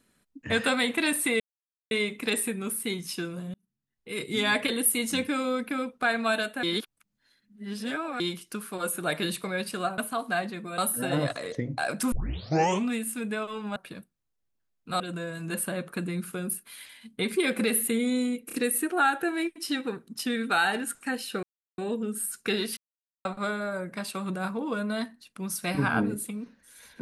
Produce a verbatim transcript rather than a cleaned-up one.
Eu também cresci, cresci no sítio, né? E, e é aquele sítio que o, que o pai mora até hoje. Geo, e que tu fosse lá, que a gente comeu de lá, saudade agora. Nossa, Ah, é- sim. é- tu falando isso me deu uma pia na hora da- dessa época da infância. Enfim, eu cresci, cresci lá também, tipo, tive vários cachorros, que a gente chamava cachorro da rua, né? Tipo uns ferrados, Uhum. assim.